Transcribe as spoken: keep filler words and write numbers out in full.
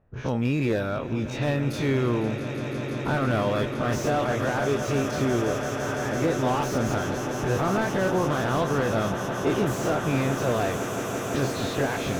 social media, we tend to, I don't know, like myself, I gravitate to, I get lost sometimes. Because if I'm not careful with my algorithm, it can suck me into like, just distraction.